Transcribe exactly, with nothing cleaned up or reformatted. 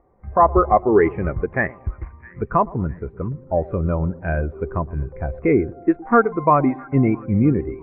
Proper operation of the tank. The complement system, also known as the complement cascade, is part of the body's innate immunity